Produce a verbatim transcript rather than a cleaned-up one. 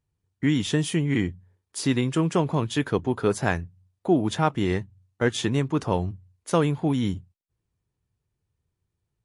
予以身训育，其临终状况之可怖可惨，故无差别，而持念不同，噪音互异。